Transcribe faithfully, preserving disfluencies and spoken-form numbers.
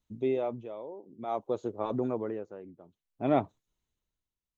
भी आप जाओ, मैं आपको सिखा दूंगा बढ़िया सा एकदम, है ना।